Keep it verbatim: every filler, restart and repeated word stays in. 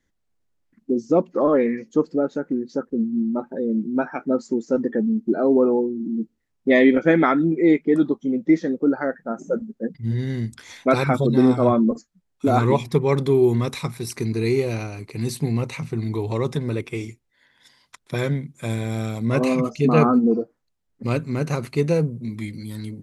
بالظبط اه. يعني شفت بقى شكل شكل الملح- يعني المتحف نفسه، والسد كان في الاول و... يعني بيبقى فاهم عاملين ايه كده، دوكيومنتيشن لكل حاجه كانت على السد، فاهم. امم تعرف، متحف والدنيا انا طبعا مصر. لا انا احلى. رحت برضو متحف في اسكندرية كان اسمه متحف المجوهرات الملكية. فاهم؟ آه اه متحف اسمع كده. عنه ده. مت- متحف كده بي- يعني